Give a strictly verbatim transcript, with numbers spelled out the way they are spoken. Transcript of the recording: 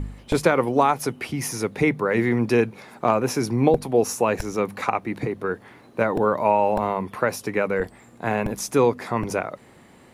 just out of lots of pieces of paper. I even did, uh, this is multiple slices of copy paper that were all um, pressed together, and it still comes out.